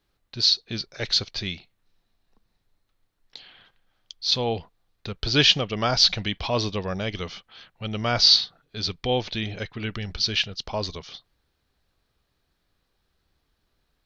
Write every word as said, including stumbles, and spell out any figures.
this is x of t. So the position of the mass can be positive or negative. When the mass is above the equilibrium position, it's positive.